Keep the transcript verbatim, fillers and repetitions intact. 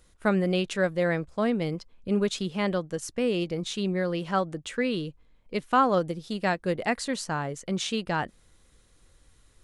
from the nature of their employment, in which he handled the spade and she merely held the tree, it followed that he got good exercise and she got